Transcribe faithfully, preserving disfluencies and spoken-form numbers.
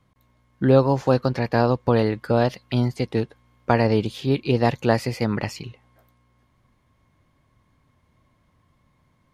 Luego fue contratado por el Goethe Institut para dirigir y dar clases en Brasil.